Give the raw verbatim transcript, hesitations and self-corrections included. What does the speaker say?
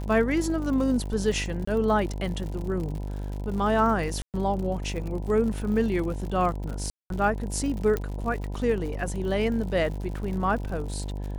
By reason of the moon's position, no light entered the room, but my eyes, from long watching, were grown familiar with the darkness, and I could see Burke quite clearly as he lay in the bed between my post